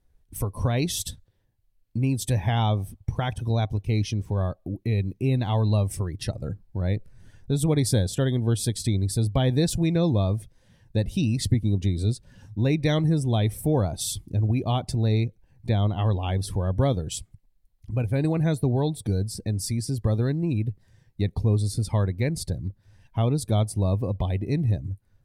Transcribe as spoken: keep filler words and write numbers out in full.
for Christ needs to have practical application for our in in our love for each other, right? This is what he says, starting in verse sixteen. He says, "By this we know love, that he," speaking of Jesus, "laid down his life for us, and we ought to lay down our lives for our brothers. But if anyone has the world's goods and sees his brother in need, yet closes his heart against him, how does God's love abide in him?